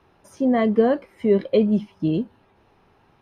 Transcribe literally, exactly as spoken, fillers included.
synagogues furent édifiées.